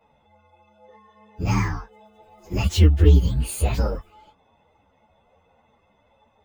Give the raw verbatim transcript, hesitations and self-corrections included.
Now, let your breathing settle